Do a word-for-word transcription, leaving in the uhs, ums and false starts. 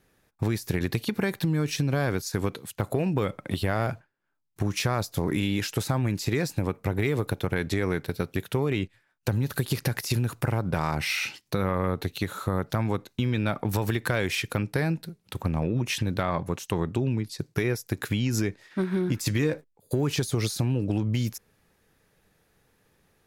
выстроили. Такие проекты мне очень нравятся. И вот в таком бы я поучаствовал. И что самое интересное, вот прогревы, которые делает этот Лекторий, там нет каких-то активных продаж, таких, там вот именно вовлекающий контент, только научный, да, вот что вы думаете, тесты, квизы, угу. и тебе хочется уже самому углубиться.